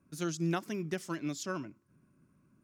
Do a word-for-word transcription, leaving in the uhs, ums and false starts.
There's nothing different in the sermon.